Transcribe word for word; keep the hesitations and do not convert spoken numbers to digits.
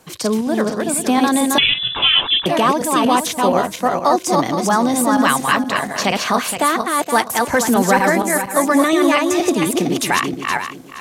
to literally stand on its own. The Galaxy Watch four for ultimate wellness and wow factor. Check health stats, flex personal records, over ninety activities can be tracked.